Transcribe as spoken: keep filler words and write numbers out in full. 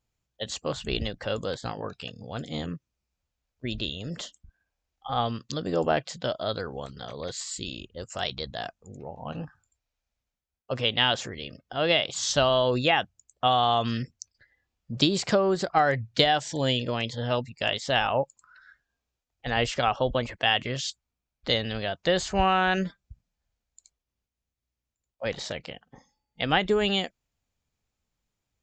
It's supposed to be a new code, but it's not working. one M redeemed. Um, let me go back to the other one, though. Let's see if I did that wrong. Okay, now it's redeemed. Okay, so, yeah. Um, these codes are definitely going to help you guys out. And I just got a whole bunch of badges. Then we got this one. Wait a second. Am I doing it?